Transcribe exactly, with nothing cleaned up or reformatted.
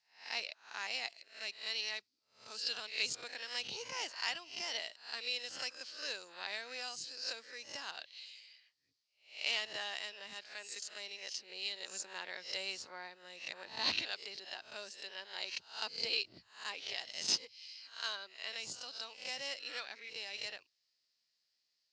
I, I, like many, I posted on Facebook, and I'm like, hey guys, I don't get it. I mean, it's like the flu. Why are we all so freaked out? And uh, and I had friends explaining it to me, and it was a matter of days where I'm like, I went back and updated that post, and then like, update, I get it. um, and I still don't get it. You know, every day I get it